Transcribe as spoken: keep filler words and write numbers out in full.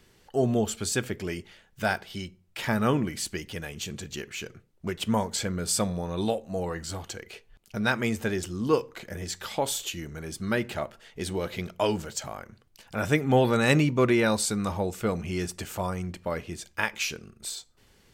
or more specifically, that he can only speak in ancient Egyptian, which marks him as someone a lot more exotic. And that means that his look and his costume and his makeup is working overtime. And I think more than anybody else in the whole film, he is defined by his actions.